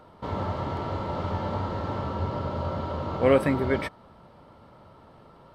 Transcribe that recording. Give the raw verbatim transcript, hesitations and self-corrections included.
What do I think of it?